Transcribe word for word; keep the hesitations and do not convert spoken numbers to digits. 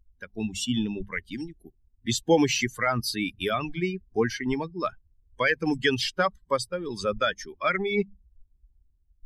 такому сильному противнику без помощи Франции и Англии Польша не могла. Поэтому Генштаб поставил задачу армии